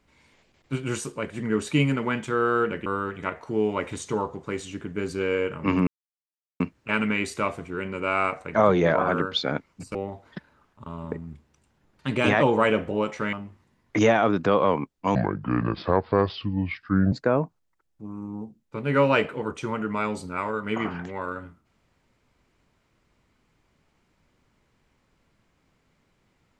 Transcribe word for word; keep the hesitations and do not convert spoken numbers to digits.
there's like you can go skiing in the winter. Like you got cool like historical places you could visit. Um, mm-hmm. Anime stuff if you're into that. Like oh yeah, one hundred percent. So, um, again, yeah, oh, ride a bullet train. Yeah, of the do- um, oh my goodness, how fast do those trains go? Um, don't they go like over two hundred miles an hour, maybe even more?